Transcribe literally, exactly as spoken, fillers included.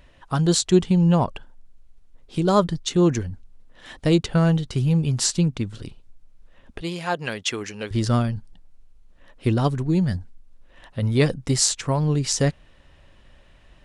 understood him not. He loved children. They turned to him instinctively, but he had no children of his own. He loved women, and yet this strongly sexual